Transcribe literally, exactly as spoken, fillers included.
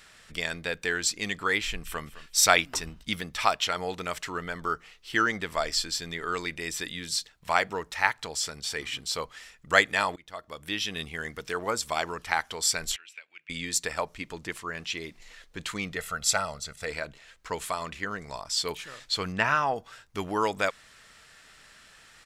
Again, that there's integration from sight and even touch. I'm old enough to remember hearing devices in the early days that used vibrotactile sensation. So right now we talk about vision and hearing, but there was vibrotactile sensors that would be used to help people differentiate between different sounds if they had profound hearing loss. So, sure. so now the world that